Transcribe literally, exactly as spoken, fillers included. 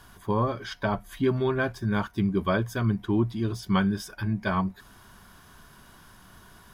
Frau starb vier Monate nach dem gewaltsamen Tod ihres Mannes an Darmkrebs.